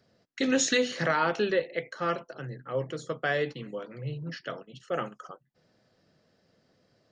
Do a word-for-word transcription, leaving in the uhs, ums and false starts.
Genüsslich radelte Eckhart an den Autos vorbei, die im morgendlichen Stau nicht vorankamen.